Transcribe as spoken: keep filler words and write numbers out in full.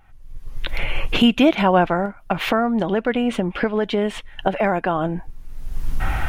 He did, however, affirm the liberties and privileges of Aragon.